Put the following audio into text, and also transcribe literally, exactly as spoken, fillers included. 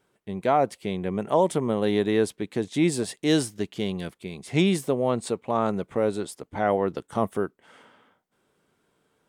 in God's kingdom, and ultimately it is because Jesus is the King of Kings. He's the one supplying the presence, the power, the comfort,